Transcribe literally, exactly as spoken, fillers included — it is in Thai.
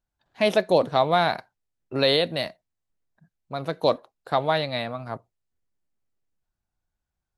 ให้สะกดคำว่าเลดเนี่ยมันสะกดคำว่ายังไงบ้างครับ